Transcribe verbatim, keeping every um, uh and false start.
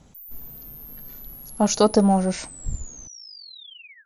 а что ты можешь